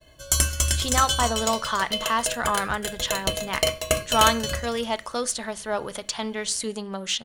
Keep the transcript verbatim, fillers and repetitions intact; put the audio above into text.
She knelt by the little cot and passed her arm under the child's neck, drawing the curly head close to her throat with a tender, soothing motion.